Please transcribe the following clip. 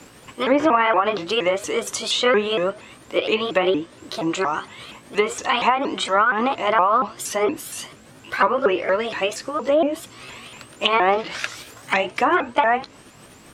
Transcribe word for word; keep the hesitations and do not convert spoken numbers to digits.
The reason why I wanted to do this is to show you that anybody can draw. This I hadn't drawn at all since probably early high school days, and I got back